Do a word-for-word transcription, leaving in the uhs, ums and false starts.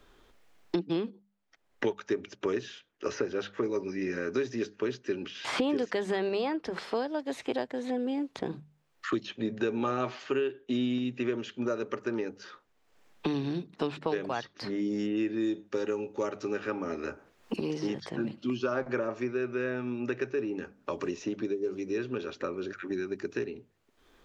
Uhum. Pouco tempo depois, ou seja, acho que foi logo dia, dois dias depois de termos... Sim, do casamento, foi logo a seguir ao casamento. Fui despedido da Mafra e tivemos que mudar de apartamento. Uhum. Vamos para um quarto. Tivemos que ir para um quarto na Ramada. Exatamente. E tu já grávida da, da Catarina, ao princípio da gravidez, mas já estavas grávida da Catarina.